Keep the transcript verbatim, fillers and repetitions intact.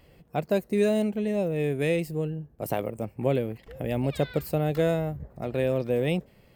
Harta actividad en realidad, de béisbol, o sea, perdón, voleibol. Había muchas personas acá, alrededor de veinte.